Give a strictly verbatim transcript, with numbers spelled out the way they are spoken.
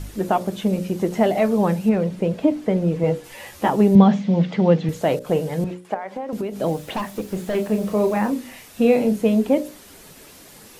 this opportunity to tell everyone here in Saint Kitts and Nevis that we must move towards recycling. And we started with our plastic recycling program here in Saint Kitts.